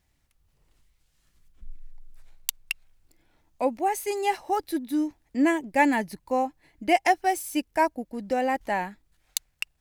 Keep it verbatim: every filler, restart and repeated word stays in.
Obuasi nye xotudu na Ghana dukɔ ɖe eƒe sikakukudɔ la ta.